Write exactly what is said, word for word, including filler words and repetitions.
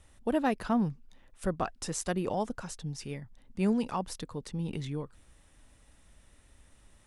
What have I come for but to study all the customs here? The only obstacle to me is York.